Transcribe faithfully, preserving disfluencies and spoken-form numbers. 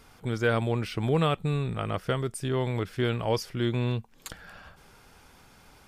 sehr harmonische Monaten in einer Fernbeziehung mit vielen Ausflügen.